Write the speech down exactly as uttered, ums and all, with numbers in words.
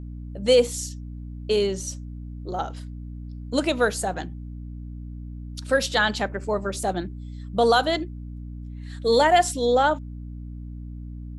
This is love. Look at verse seven. First John chapter four, verse seven. Beloved, let us love